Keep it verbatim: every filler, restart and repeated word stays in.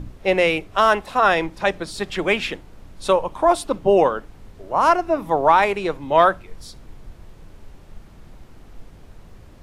in a on-time type of situation. So across the board, a lot of the variety of markets